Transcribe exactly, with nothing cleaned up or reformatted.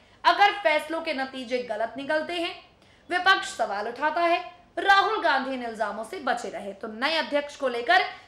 अगर फैसलों के नतीजे गलत निकलते हैं, विपक्ष सवाल उठाता है, राहुल गांधी इन इल्जामों से बचे रहे तो नए अध्यक्ष को लेकर